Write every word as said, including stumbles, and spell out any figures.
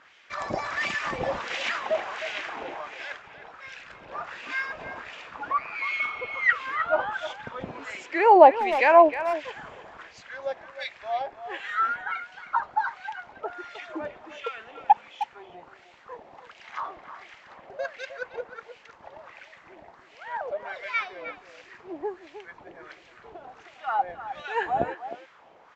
Squeal like me, Carol. Squeal like a pig, right?